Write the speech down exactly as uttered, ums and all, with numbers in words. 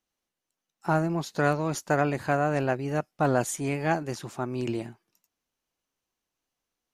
Ha demostrado estar alejada de la vida palaciega de su familia.